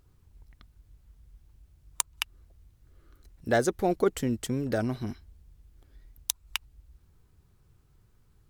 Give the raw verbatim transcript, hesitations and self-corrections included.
Dadepɔnkɔ tuntum da no ho.